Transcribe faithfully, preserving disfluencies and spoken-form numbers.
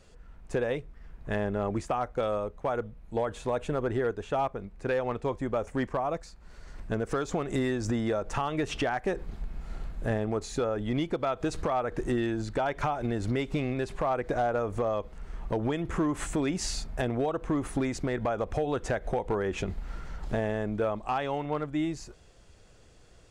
today, and uh, we stock uh, quite a large selection of it here at the shop. And today I want to talk to you about three products. And the first one is the uh, Tongass jacket. And what's uh, unique about this product is Guy Cotton is making this product out of uh, a windproof fleece and waterproof fleece made by the Polartec Corporation. And um, I own one of these.